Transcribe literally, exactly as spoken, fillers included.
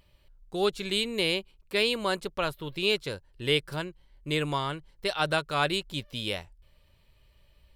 Koechlin ने केईं मंच प्रस्तुतियें च लेखन, निर्माण ते अदाकारी कीती ऐ।